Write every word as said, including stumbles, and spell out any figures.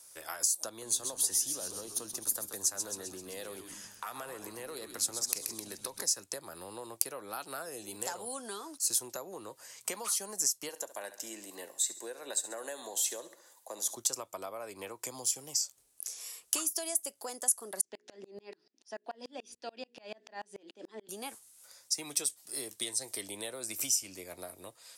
también son obsesivas, ¿no? Y todo el tiempo están pensando en el dinero y aman el dinero, y hay personas que ni le toques el tema, no, no, no quiero hablar nada del dinero. Tabú, ¿no? Sí, es un tabú, ¿no? ¿Qué emociones despierta para ti el dinero? Si pudieras relacionar una emoción cuando escuchas la palabra dinero, ¿qué emoción es? ¿Qué historias te cuentas con respecto al dinero? O sea, ¿cuál es la historia que hay atrás del tema del dinero? Sí, muchos eh, piensan que el dinero es difícil de ganar, ¿no?